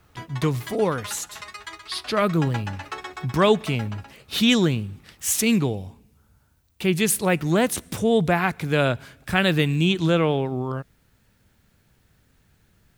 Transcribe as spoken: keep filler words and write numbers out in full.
divorced, struggling, broken, healing, single. Okay, just like let's pull back the kind of the neat little